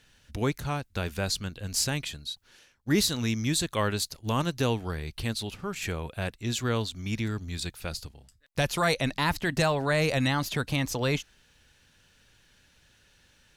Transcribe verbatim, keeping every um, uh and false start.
Boycott, divestment, and sanctions. Recently, music artist Lana Del Rey canceled her show at Israel's Meteor Music Festival. That's right, and after Del Rey announced her cancellation,